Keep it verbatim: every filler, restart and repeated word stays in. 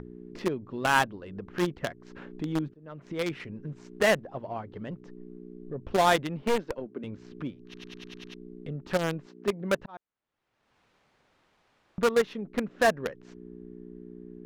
too gladly the pretext to use denunciation instead of argument, replied in his opening speech, in turn stigmatizing abolition Confederates